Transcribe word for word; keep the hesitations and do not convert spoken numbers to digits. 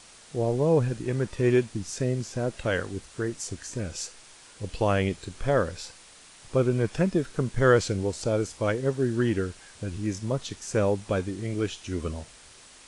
Boileau had imitated the same satire with great success, applying it to Paris, but an attentive comparison will satisfy every reader that he is much excelled by the English Juvenal.